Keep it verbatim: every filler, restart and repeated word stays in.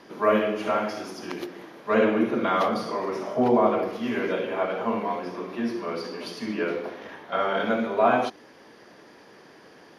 riding tracks is to ride it with a mouse or with a whole lot of gear that you have at home, all these little gizmos in your studio. Uh, and then the live